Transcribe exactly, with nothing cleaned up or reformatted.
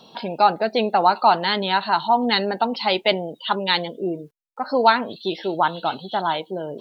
ถึงก่อนก็จริงแต่ว่าก่อนหน้านี้ค่ะห้องนั้นมันต้องใช้เป็นทำงานอย่างอื่นก็คือว่างอีกทีคือวันก่อนที่จะไลฟ์เลย